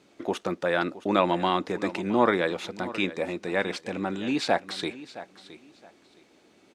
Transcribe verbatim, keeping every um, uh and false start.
Kustantajan unelmamaa on tietenkin Norja, jossa tämän kiinteähintajärjestelmän lisäksi